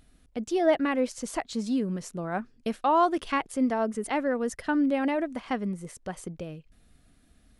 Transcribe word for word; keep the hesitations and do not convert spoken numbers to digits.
A deal it matters to such as you, Miss Laura, if all the cats and dogs as ever was come down out of the heavens this blessed day.